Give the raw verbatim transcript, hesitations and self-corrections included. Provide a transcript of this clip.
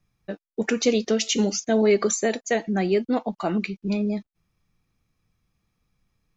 Uczucie litości musnęło jego serce na jedno okamgnienie.